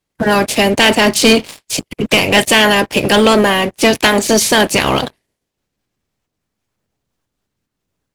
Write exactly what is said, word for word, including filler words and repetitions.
朋友圈，大家去点个赞啊，评个论啊，就当是社交了。